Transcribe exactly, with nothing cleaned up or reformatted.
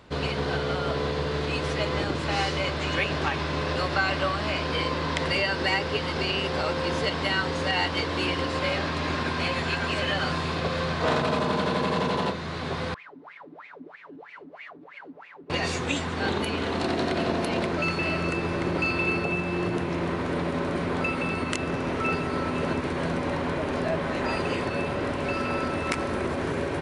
Get a uh, keep sitting outside that street like nobody don't have it. Lay back in the bed because you sit down inside that bed yourself and you get up. That street up there.